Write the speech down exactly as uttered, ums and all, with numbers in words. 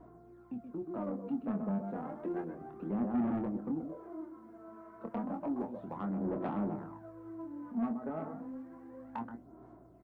itu kalau kita baca dengan keyakinan yang penuh kepada Allah Subhanahu wa Ta'ala, maka akan